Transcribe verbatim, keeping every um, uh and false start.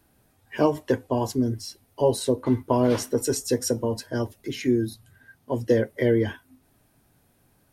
Health departments also compile statistics about health issues of their area.